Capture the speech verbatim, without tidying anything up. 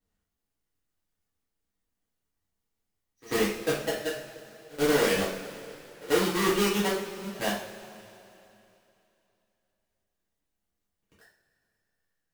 Sí. Pero bueno.